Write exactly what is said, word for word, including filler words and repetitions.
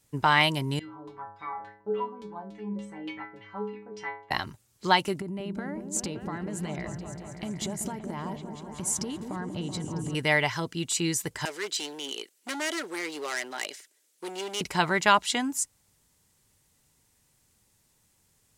buying a new home or car, but only one thing to say that can help you protect them. Like a good neighbor, State Farm is there. And just like that, a State Farm agent will be there to help you choose the coverage you need, no matter where you are in life. When you need coverage options,